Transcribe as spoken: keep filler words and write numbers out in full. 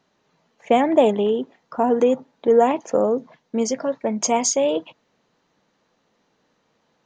Film Daily called it "delightful musical fantasy".